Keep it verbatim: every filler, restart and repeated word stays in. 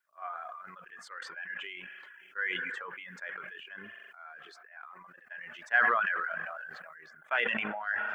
uh, unlimited source of energy, very utopian type of vision, uh, just yeah, unlimited energy to everyone, everyone knows there's no reason to fight anymore.